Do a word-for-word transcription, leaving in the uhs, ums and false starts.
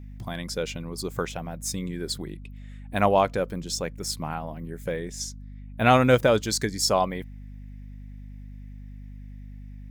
planning session was the first time I'd seen you this week. And I walked up and just like the smile on your face. And I don't know if that was just because you saw me